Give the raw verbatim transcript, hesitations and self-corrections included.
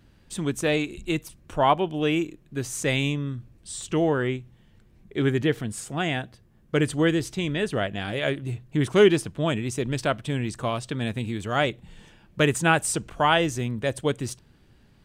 would say it's probably the same story with a different slant, but it's where this team is right now. I, he was clearly disappointed. He said missed opportunities cost him, and I think he was right. But it's not surprising. That's what this